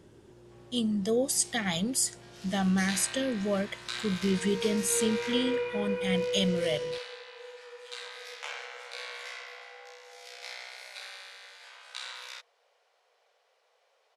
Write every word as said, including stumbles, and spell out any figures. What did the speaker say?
In those times, the master work could be written simply on an emerald.